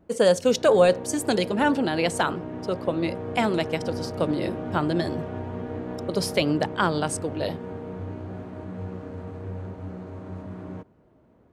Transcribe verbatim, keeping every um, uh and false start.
Det sägs första året, precis när vi kom hem från den resan, så kom ju en vecka efter så kom ju pandemin. Och då stängde alla skolor.